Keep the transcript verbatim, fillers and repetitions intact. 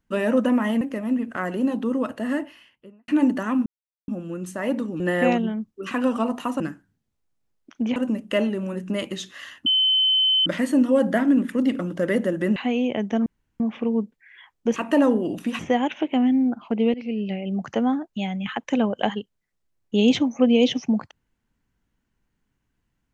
غيّروا ده معانا كمان بيبقى علينا دور وقتها إن إحنا ندعمهم ونساعدهم ن فعلًا. وحاجة غلط حصل دي نتكلم ونتناقش، بحيث إن هو الدعم المفروض يبقى متبادل بيننا. حقيقة ده المفروض، بس حتى لو في ح بس عارفة كمان خدي بالِك ال المجتمع يعني حتى لو الأهل يعيشوا المفروض يعيشوا في مجت